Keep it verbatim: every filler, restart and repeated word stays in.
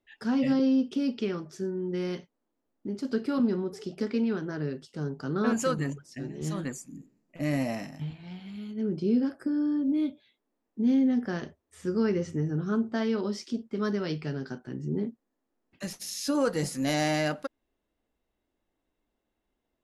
海え、外経験を積んで、ね、ちょっと興味を持つきっかけにはなる期間かなうん、ってそうで思いますよすね。そうね。ですね。えええー、でも留学ね、ね、なんかすごいですね。その反対を押し切ってまではいかなかったんですね。そうですね。やっぱ